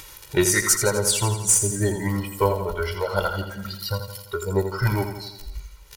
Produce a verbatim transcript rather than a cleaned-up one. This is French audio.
Les exclamations qui saluaient l'uniforme de général républicain devenaient plus nourries.